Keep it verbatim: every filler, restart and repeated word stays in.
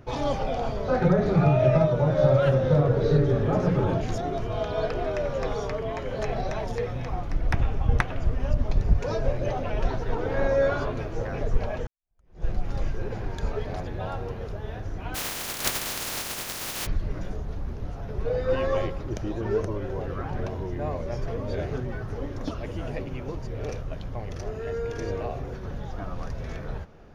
Second race, and the couple of lights out for the start of the season. Nothing for this. If you didn't know who he was, you didn't know who he no, was. No, that's what I'm saying. Yeah. Like, he, he looks good. Like, Tony Brown has good stuff. It's kind of like